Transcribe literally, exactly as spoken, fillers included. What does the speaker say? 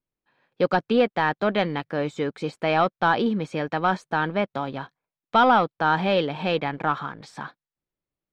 joka tietää todennäköisyyksistä ja ottaa ihmisiltä vastaan vetoja, palauttaa heille heidän rahansa.